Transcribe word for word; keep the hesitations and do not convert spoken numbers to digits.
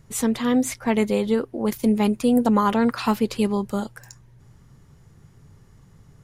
sometimes credited with inventing the modern coffee table book.